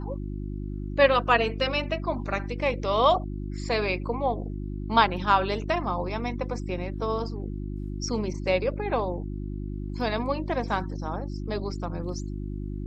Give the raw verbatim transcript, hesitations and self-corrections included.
pero aparentemente con práctica y todo se ve como manejable el tema. Obviamente pues tiene todo su, su misterio, pero suena muy interesante, ¿sabes? Me gusta, me gusta.